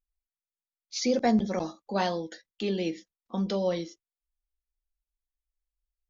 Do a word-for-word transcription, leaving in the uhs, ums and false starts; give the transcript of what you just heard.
Sir Benfro, gweld, gilydd, ond doedd.